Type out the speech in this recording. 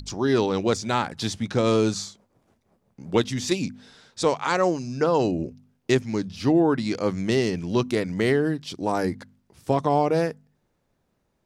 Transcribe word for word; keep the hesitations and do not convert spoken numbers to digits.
what's real and what's not just because what you see. So I don't know if majority of men look at marriage like, fuck all that,